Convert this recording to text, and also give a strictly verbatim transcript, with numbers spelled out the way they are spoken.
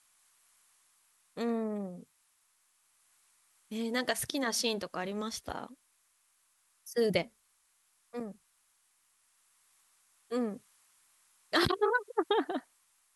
うん。えー、なんか好きなシーンとかありました？ツーで。うん。うん。